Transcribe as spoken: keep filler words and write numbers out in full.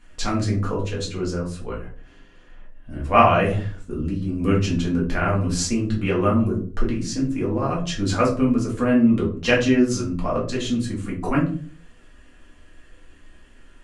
tongues in Colchester as elsewhere, and if I, the leading merchant in the town, was seen to be alone with pretty Cynthia Larch, whose husband was a friend of judges and politicians who frequent